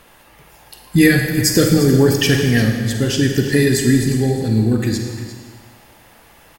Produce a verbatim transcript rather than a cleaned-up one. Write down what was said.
Yeah, it's definitely worth checking out, especially if the pay is reasonable and the work is